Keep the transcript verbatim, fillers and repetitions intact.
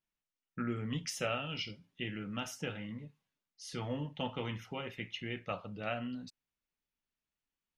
Le mixage et le mastering seront encore une fois effectués par Dan.